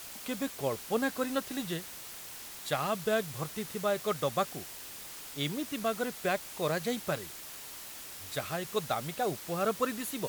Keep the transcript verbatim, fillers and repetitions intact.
କେବେ କଳ୍ପନା କରିନଥିଲି ଯେ ଚା' ବ୍ୟାଗ୍ ଭର୍ତ୍ତି ଥିବା ଏକ ଡବାକୁ ଏମିତି ବାଗରେ ପ୍ୟାକ୍ କରାଯାଇପାରେ, ଯାହା ଏକ ଦାମିକା ଉପହାର ପରି ଦିଶିବ!